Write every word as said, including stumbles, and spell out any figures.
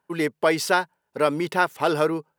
उले पैसा र मिठा फलहरू